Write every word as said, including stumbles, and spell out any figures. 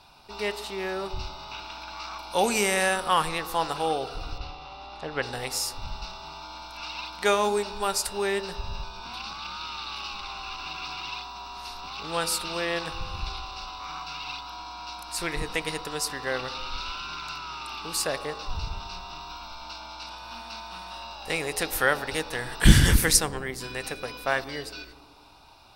Get you. Oh yeah. Oh, he didn't fall in the hole. That'd have been nice. Go, we must win. We must win. Sweet, I think I hit the mystery driver. Who's second? Dang, they took forever to get there. For some reason, they took like five years.